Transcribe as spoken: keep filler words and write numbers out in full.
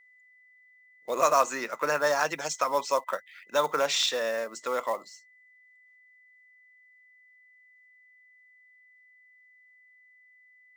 والله العظيم اكلها نية عادي بحس طعمها مسكر، لا ما باكلهاش آه، مستويه خالص.